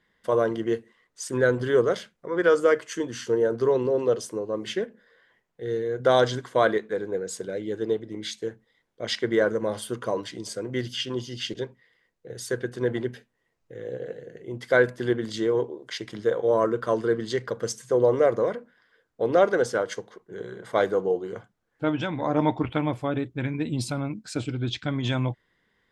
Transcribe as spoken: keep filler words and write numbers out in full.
falan gibi isimlendiriyorlar. Ama biraz daha küçüğünü düşünün. Yani drone ile onun arasında olan bir şey. E, dağcılık faaliyetlerinde mesela ya da ne bileyim işte başka bir yerde mahsur kalmış insanı bir kişinin iki kişinin e, sepetine binip e, intikal ettirilebileceği o şekilde o ağırlığı kaldırabilecek kapasitede olanlar da var. Onlar da mesela çok e, faydalı oluyor. Tabii canım, bu arama kurtarma faaliyetlerinde insanın kısa sürede çıkamayacağı